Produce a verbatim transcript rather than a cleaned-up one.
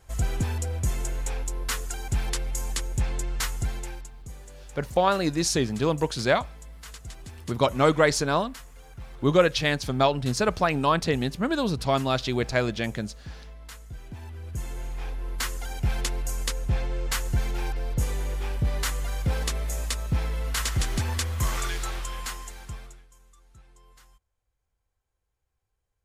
But finally this season, Dylan Brooks is out. We've got no Grayson Allen. We've got a chance for Melton to, instead of playing nineteen minutes, remember there was a time last year where Taylor Jenkins